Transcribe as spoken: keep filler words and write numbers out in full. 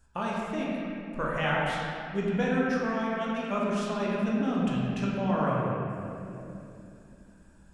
I think, perhaps, we'd better try on the other side of the mountain tomorrow.